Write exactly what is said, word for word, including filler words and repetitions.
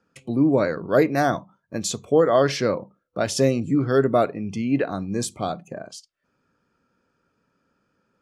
Blue Wire right now and support our show by saying you heard about Indeed on this podcast.